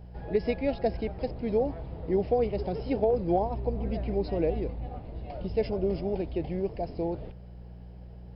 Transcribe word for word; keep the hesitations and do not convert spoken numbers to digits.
Les séqueurs jusqu'à ce qu'il n'y ait presque plus d'eau, et au fond il reste un sirop noir comme du bitume au soleil, qui sèche en deux jours et qui est dur, qu'à saute.